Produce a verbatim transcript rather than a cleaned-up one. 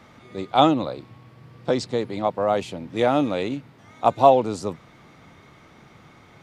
the only peacekeeping operation, the only upholders of